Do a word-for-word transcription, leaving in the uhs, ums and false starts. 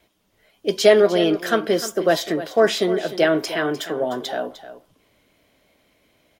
It generally encompassed the western portion of downtown Toronto.